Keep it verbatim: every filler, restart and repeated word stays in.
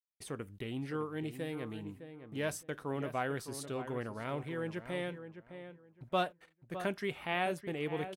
sort of danger or anything. I mean, yes, the coronavirus is still going around here in Japan, but the country has been able to